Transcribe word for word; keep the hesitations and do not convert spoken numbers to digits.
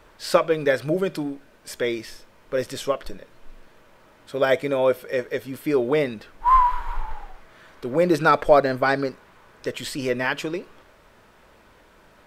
something that's moving through space, but it's disrupting it. So like, you know, if, if, if you feel wind, the wind is not part of the environment that you see here naturally.